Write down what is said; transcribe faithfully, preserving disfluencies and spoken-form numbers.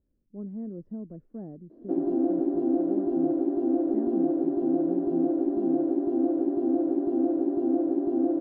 One hand was held by Fred, who stood at the